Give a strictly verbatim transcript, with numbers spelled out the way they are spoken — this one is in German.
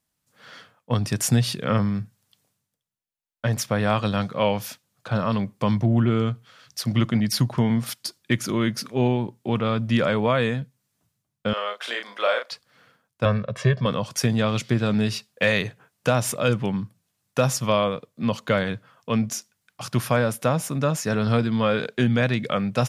Und jetzt nicht ähm, ein, zwei Jahre lang auf, keine Ahnung, Bambule, Zum Glück in die Zukunft, X O X O oder D I Y äh, kleben bleibt, dann erzählt man auch zehn Jahre später nicht, ey, das Album, das war noch geil. Und ach, du feierst das und das? Ja, dann hör dir mal Illmatic an. Das